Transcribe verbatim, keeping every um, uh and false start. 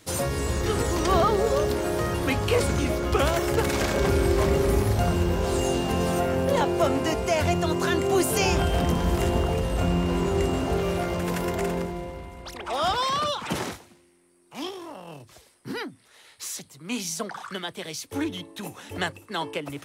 Oh, mais qu'est-ce qui se passe? La pomme de terre est en train de pousser. Cette maison ne m'intéresse plus du tout, maintenant qu'elle n'est